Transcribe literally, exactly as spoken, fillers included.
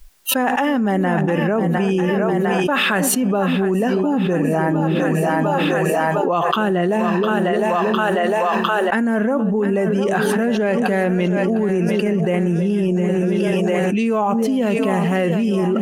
فآمن بالرب فحسبه له برا وقال له قال له قال له قال أنا الرب الذي أخرجك من أور الكلدانيين ليعطيك هذه